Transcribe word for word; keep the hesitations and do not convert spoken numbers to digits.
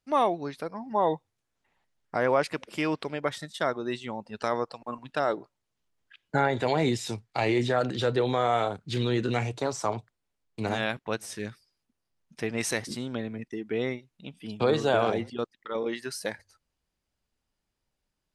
Mal, hoje tá normal. Aí eu acho que é porque eu tomei bastante água desde ontem. Eu tava tomando muita água. Ah, então é isso. Aí já, já deu uma diminuída na retenção, né? É, pode ser. Treinei certinho, me alimentei bem. Enfim, Pois deu, é, deu, aí ué. de ontem pra hoje deu certo.